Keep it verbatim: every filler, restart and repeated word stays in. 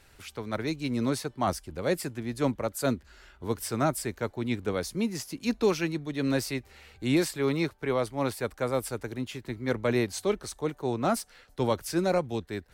что в Норвегии не носят маски. Давайте доведем процент вакцинации, как у них, до восьмидесяти, и тоже не будем носить. И если у них при возможности отказаться от ограничительных мер болеет столько, сколько у нас, то вакцина работает.